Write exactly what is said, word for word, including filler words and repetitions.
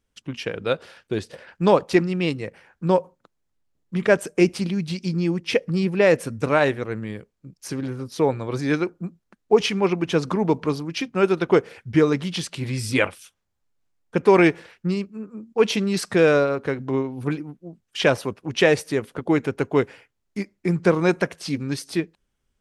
исключаю, да, то есть, но, тем не менее, но, мне кажется, эти люди и не, уча... не являются драйверами цивилизационного развития. Это очень, может быть, сейчас грубо прозвучит, но это такой биологический резерв, который не, очень низко, как бы, в, сейчас вот участие в какой-то такой интернет-активности,